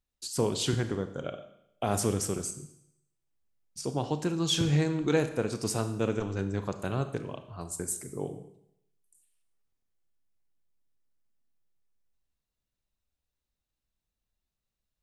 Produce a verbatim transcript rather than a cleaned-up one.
そう、周辺とかやったら、あ、そうです、そうです。そう、まあ、ホテルの周辺ぐらいやったら、ちょっとサンダルでも全然良かったなっていうのは反省ですけど、